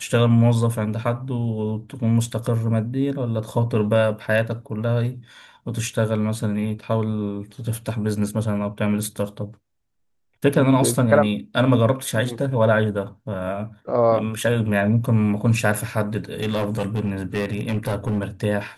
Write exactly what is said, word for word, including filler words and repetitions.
تشتغل موظف عند حد وتكون مستقر ماديا، ولا تخاطر بقى بحياتك كلها ايه وتشتغل مثلا ايه، تحاول تفتح بيزنس مثلا او تعمل ستارت اب؟ الفكرة ان انا اصلا الكلام. يعني انا ما جربتش اعيش مم. ده ولا اعيش ده، ف اه. مش عارف يعني، ممكن ما اكونش عارف احدد ايه الافضل بالنسبة لي، امتى اكون مرتاح